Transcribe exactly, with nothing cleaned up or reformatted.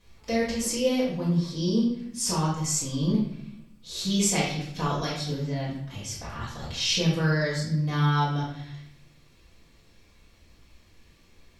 there to see it. When he saw the scene, he said he felt like he was in an ice bath, like shivers, numb.